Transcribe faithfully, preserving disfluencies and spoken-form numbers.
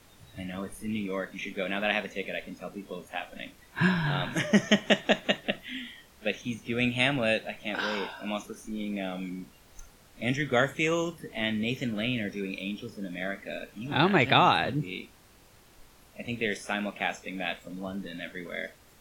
I know, it's in New York. You should go. Now that I have a ticket, I can tell people it's happening. Um, but he's doing Hamlet. I can't wait. I'm also seeing um, Andrew Garfield and Nathan Lane are doing Angels in America. You oh my god. I think they're simulcasting that from London everywhere.